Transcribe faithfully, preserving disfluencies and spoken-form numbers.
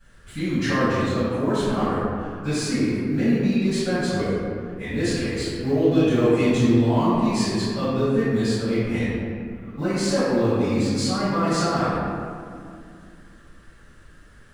Few charges of coarse powder, the sieve may be dispensed with. In this case, roll the dough into long pieces of the thickness of a pin. Lay several of these side by side.